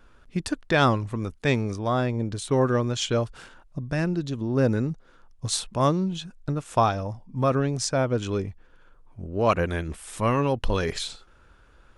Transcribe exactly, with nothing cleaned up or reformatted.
He took down from the things lying in disorder on the shelf a bandage of linen, a sponge, and a file, muttering savagely, "What an infernal place!"